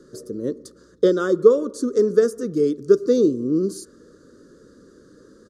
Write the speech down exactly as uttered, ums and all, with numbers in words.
Testament, and I go to investigate the things